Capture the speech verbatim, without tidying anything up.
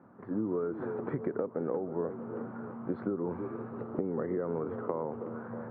To do was pick it up and over this little thing right here. I don't know what it's called.